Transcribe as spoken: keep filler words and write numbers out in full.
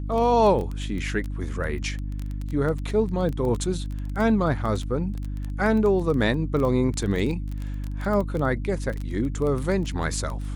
"Oh!" she shrieked with rage. "You have killed my daughters and my husband and all the men belonging to me. How can I get at you to avenge myself?"